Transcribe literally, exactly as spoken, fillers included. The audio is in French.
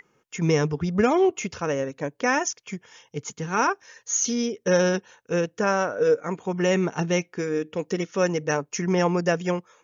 tu mets un bruit blanc, tu travailles avec un casque, tu, et cetera. Si euh, euh, tu as euh, un problème avec euh, ton téléphone, eh ben, tu le mets en mode avion